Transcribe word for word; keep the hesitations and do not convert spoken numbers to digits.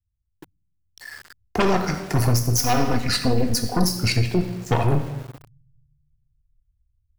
Pollack verfasste zahlreiche Studien zur Kunstgeschichte, vor allem